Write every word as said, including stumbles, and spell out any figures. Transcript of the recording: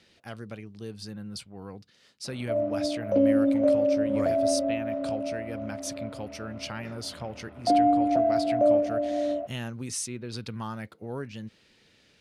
everybody lives in in this world. So you have Western American culture, you right. have Hispanic culture, you have Mexican culture, and China's culture, Eastern culture, Western culture, and we see there's a demonic origin.